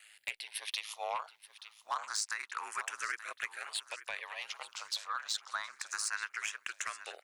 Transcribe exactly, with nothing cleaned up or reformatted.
eighteen fifty-four, won the state over to the Republicans, but by arrangement transferred his claim to the senatorship to Trumbull.